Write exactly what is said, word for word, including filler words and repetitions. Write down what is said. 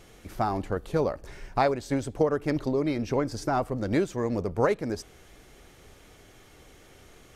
found her killer. Eyewitness News reporter Kim Kalunian joins us now from the newsroom with a break in this.